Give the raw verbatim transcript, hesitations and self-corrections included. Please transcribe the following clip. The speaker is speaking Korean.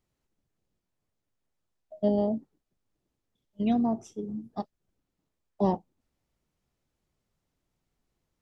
어, 당연하지. 어, 어,